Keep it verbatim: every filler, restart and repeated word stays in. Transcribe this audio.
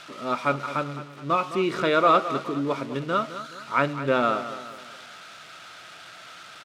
حنعطي خيارات لكل واحد منا عن